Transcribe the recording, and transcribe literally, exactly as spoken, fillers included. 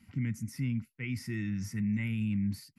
documents and seeing faces and names